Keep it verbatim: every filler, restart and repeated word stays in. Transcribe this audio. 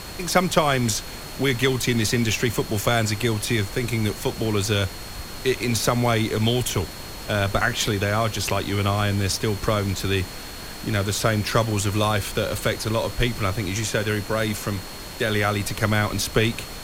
I think sometimes we're guilty in this industry, football fans are guilty of thinking that footballers are in some way immortal, uh, but actually they are just like you and I, and they're still prone to the, you know, the same troubles of life that affect a lot of people. And I think, as you said, very brave from Dele Alli to come out and speak.